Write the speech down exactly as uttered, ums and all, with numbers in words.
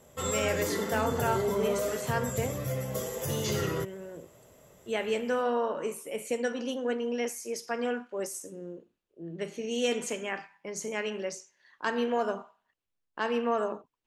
Me resultaba un trabajo muy estresante y, y habiendo, siendo bilingüe en inglés y español, pues decidí enseñar, enseñar inglés a mi modo, a mi modo.